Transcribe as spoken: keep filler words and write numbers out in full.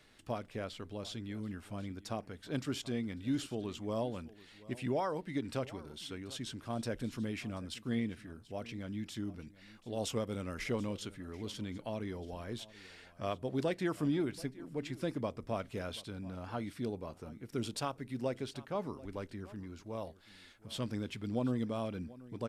Podcasts are blessing you, and you're finding the topics interesting and useful as well. And if you are, I hope you get in touch with us. So you'll see some contact information on the screen if you're watching on YouTube, and we'll also have it in our show notes if you're listening audio-wise. Uh, but we'd like to hear from you, what you think about the podcast and uh, how you feel about them. If there's a topic you'd like us to cover, we'd like to hear from you as well, of something that you've been wondering about and would like